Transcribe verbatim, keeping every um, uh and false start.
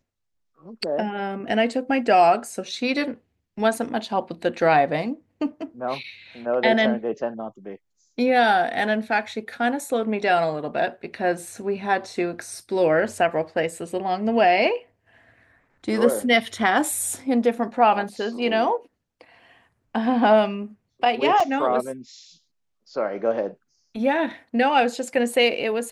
Okay. Um, and I took my dog, so she didn't wasn't much help with the driving. No, no, they And tend then they tend not to be. yeah, and in fact, she kind of slowed me down a little bit because we had to explore several places along the way, do the Sure. sniff tests in different provinces, you Absolutely. know. Um, but yeah, Which no, it was province? Sorry, go ahead. yeah, no, I was just gonna say it was